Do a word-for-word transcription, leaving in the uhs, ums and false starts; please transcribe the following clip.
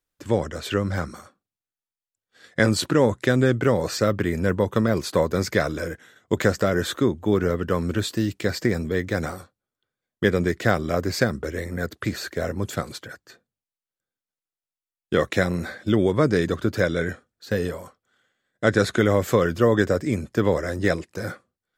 ett vardagsrum hemma. En sprakande brasa brinner bakom eldstadens galler och kastar skuggor över de rustika stenväggarna, medan det kalla decemberregnet piskar mot fönstret. Jag kan lova dig, doktor Teller, säger jag, att jag skulle ha föredragit att inte vara en hjälte,